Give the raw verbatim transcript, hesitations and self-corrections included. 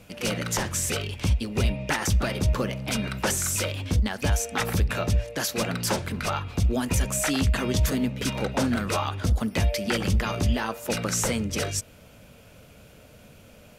Get a taxi, it went past but it put it in reverse. Now that's Africa, that's what I'm talking about. One taxi carries twenty people on a route. Conductor yelling out loud for passengers.